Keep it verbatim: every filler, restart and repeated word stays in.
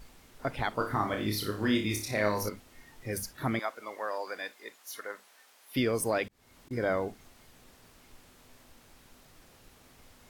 a Capra comedy. You sort of read these tales of his coming up in the world, and it, it sort of feels like, you know,